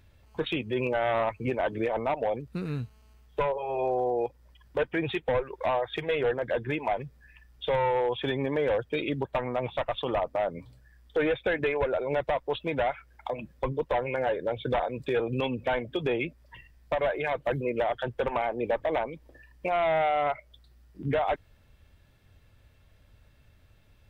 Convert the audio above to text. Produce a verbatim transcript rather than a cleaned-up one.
proceeding uh, gina-agreehan namon. Mm-hmm. So, by principle, uh, si Mayor nag-agree man. So, siling ni Mayor, ito ibutang lang sa kasulatan. So, yesterday, wala lang natapos nila. Ang pagbutang na ngayon lang sila until noon time today para ihatag nila, kagpirmahan nila talan nga ga